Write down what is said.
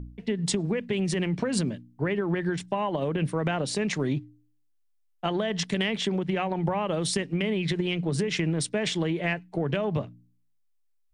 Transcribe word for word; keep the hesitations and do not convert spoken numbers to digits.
to whippings and imprisonment. Greater rigors followed, and for about a century, alleged connection with the Alumbrado sent many to the Inquisition, especially at Cordoba.